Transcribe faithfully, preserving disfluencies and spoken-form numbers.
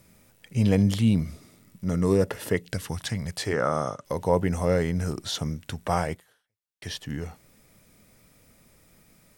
en eller anden lim, når noget er perfekt, der får tingene til at, at gå op i en højere enhed, som du bare ikke kan styre.